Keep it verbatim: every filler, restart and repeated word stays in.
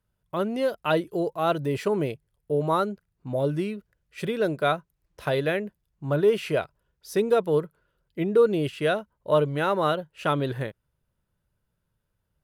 अन्य आईओआर देशों में Oman, Maldives, Sri Lanka, Thailand, Malaysia, Singapore, Indonesia और म्यांमार शामिल हैं।